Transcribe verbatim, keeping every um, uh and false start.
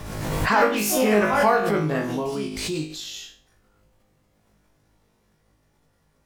How do we stand apart from them when we teach